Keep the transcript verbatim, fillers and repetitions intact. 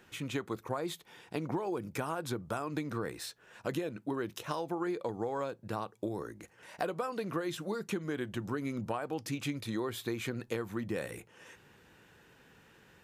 relationship with Christ and grow in God's abounding grace. Again, we're at calvary aurora dot org. At Abounding Grace, we're committed to bringing Bible teaching to your station every day.